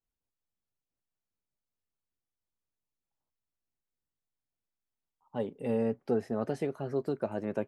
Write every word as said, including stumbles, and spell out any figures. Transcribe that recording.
はい。えーっとですね、私が仮想通貨始めた